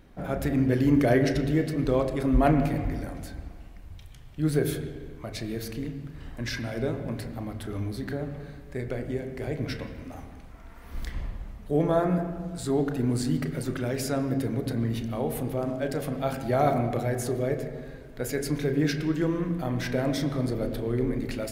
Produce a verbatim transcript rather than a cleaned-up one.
hatte in Berlin Geige studiert und dort ihren Mann kennengelernt. Józef Maciejewski, ein Schneider und Amateurmusiker, der bei ihr Geigenstunden nahm. Roman sog die Musik also gleichsam mit der Muttermilch auf und war im Alter von acht Jahren bereits so weit, dass er zum Klavierstudium am Stern'schen Konservatorium in die Klasse